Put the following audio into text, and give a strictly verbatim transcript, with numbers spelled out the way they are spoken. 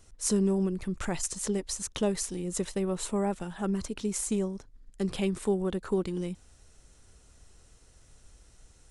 Sir Norman compressed his lips as closely as if they were forever hermetically sealed, and came forward accordingly.